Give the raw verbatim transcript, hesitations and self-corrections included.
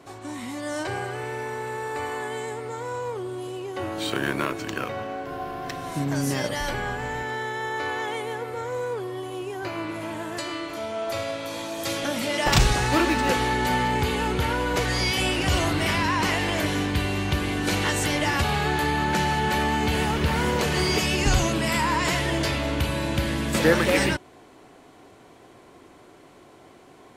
So you're not together? No. What do we do? Damn it,